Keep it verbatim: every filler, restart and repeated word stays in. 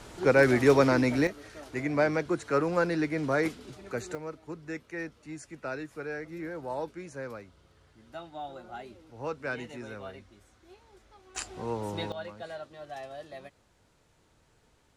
करा है वीडियो बनाने के लिए, लेकिन भाई मैं कुछ करूँगा नहीं। लेकिन भाई कस्टमर खुद देख के चीज़ की तारीफ करेगा कि ये वाव पीस है भाई, एकदम वाव है भाई, बहुत प्यारी चीज़ है भाई। ओह, इसमें और एक कलर अपने पास आया हुआ है।